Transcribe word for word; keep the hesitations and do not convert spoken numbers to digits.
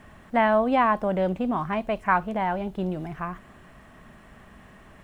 แล้วยาตัวเดิมที่หมอให้ไปคราวที่แล้วยังกินอยู่ไหมคะ